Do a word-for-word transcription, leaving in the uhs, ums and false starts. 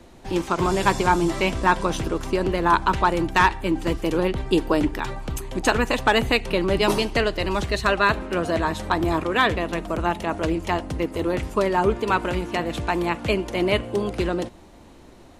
Informó negativamente la construcción de la A cuarenta entre Teruel y Cuenca. Muchas veces parece que el medio ambiente lo tenemos que salvar los de la España rural. Hay que recordar que la provincia de Teruel fue la última provincia de España en tener un kilómetro